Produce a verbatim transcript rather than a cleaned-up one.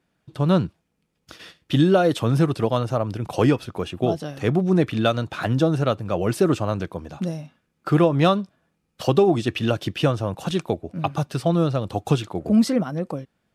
부터는 빌라에 전세로 들어가는 사람들은 거의 없을 것이고 맞아요. 대부분의 빌라는 반전세라든가 월세로 전환될 겁니다. 네. 그러면 더더욱 이제 빌라 기피 현상은 커질 거고 음. 아파트 선호 현상은 더 커질 거고 공실 많을 걸.